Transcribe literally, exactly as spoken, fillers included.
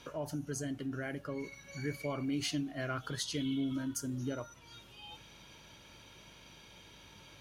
often present in radical Reformation-era Christian movements in Europe.